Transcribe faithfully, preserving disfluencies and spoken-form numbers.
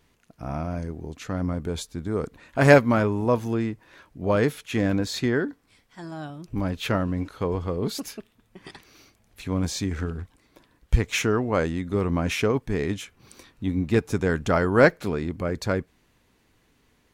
I will try my best to do it. I have my lovely wife, Janice, here. Hello. My charming co-host. If you want to see her picture, why, you go to my show page. You can get to there directly by typing